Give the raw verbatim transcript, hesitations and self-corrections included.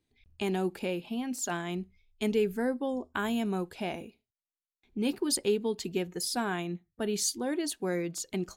an okay hand sign, and a verbal I am okay. Nick was able to give the sign, but he slurred his words and